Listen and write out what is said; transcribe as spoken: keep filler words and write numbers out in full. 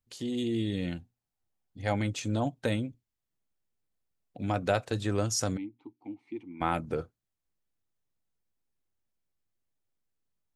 que realmente não tem uma data de lançamento confirmada.